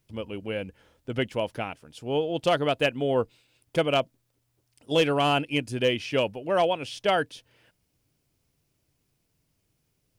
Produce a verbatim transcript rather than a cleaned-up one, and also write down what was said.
ultimately win the Big twelve Conference. We'll, we'll talk about that more coming up later on in today's show. But where I want to start